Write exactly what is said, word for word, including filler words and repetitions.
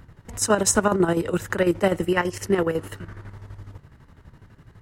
Eto ar y safonau wrth greu deddf iaith newydd.